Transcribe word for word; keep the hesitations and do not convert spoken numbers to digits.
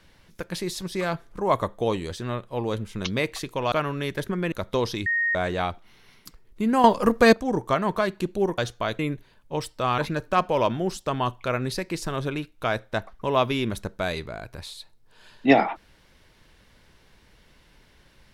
Taikka siis semmosia ruokakojuja. Siinä on ollut esimerkiksi semmoinen meksikolainen niitä, sitten mä menin tosi hyvää ja niin no rupee purkaa, ne on kaikki purkaispaikka, niin ostaa sinne Tapolan mustamakkara, niin sekin sanoo se likka, että me ollaan viimeistä päivää tässä. Jaa.